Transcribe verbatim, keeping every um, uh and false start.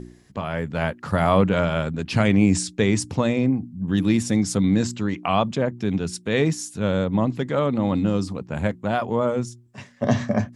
by that crowd. Uh, the Chinese space plane releasing some mystery object into space uh, a month ago. No one knows what the heck that was.